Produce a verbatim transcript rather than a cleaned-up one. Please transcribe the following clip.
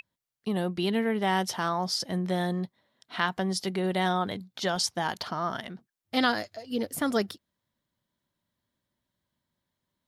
you know, being at her dad's house and then happens to go down at just that time. And, I, you know, it sounds like